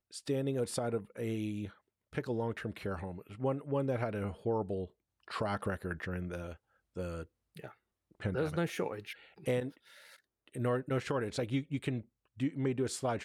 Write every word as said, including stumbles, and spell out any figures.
standing outside of a pick a long-term care home. It was one one that had a horrible track record during the the yeah pandemic. There's no shortage, and no no shortage. Like you you can do you may do a slideshow